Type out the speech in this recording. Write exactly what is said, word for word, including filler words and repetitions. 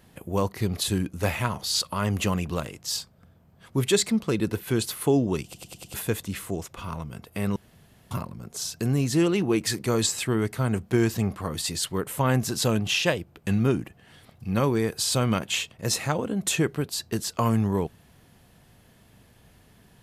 Welcome to The House. I'm Johnny Blades. We've just completed the first full week of the fifty-fourth Parliament and Parliaments. In these early weeks it goes through a kind of birthing process where it finds its own shape and mood. Nowhere so much as how it interprets its own rule.